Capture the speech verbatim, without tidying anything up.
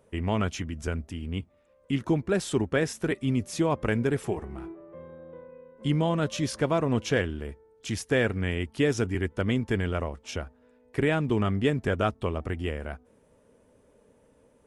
e i monaci bizantini, il complesso rupestre iniziò a prendere forma. I monaci scavarono celle, cisterne e chiesa direttamente nella roccia, creando un ambiente adatto alla preghiera.